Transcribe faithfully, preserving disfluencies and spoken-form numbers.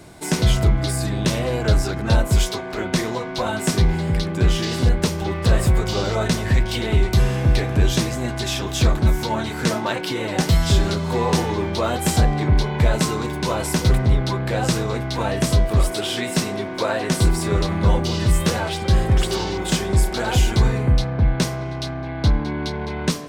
Чтобы сильнее разогнаться, чтоб пробило панцирь. Когда жизнь это плутать в подворотне хоккея, когда жизнь это щелчок на фоне хромакея. Широко улыбаться и показывать паспорт, не показывать пальцем, просто жить и не париться. Все равно будет страшно, так что лучше не спрашивай.